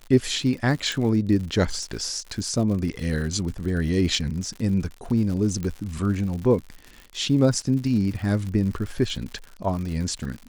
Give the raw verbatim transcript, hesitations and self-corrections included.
if she actually did justice to some of the airs with variations in the Queen Elizabeth virginal book, she must indeed have been proficient on the instrument.